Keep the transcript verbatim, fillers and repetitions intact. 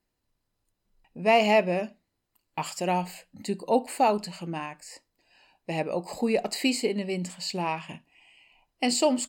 Wij hebben achteraf natuurlijk ook fouten gemaakt. We hebben ook goede adviezen in de wind geslagen. En soms